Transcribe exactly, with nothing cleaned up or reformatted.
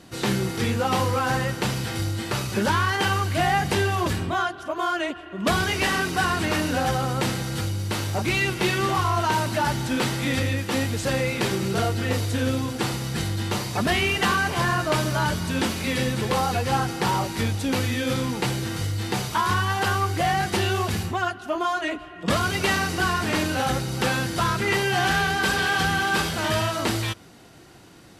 You feel alright, 'cause I don't care too much for money, but money can buy me love. I'll give you all I've got to give if you say you love me too. I may not have a lot to give, but what I got I'll give to you. I don't care too much for money, but money can buy me love, can buy me love.